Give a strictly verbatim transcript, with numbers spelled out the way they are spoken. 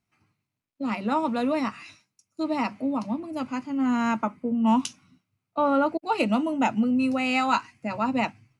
หลายรอบแล้วด้วยอะ คือแบบกูหวังว่ามึงจะพัฒนาปรับปรุงเนาะ เออ แล้วกูก็เห็นว่ามึงแบบมึงมีแววอะ แต่ว่าแบบ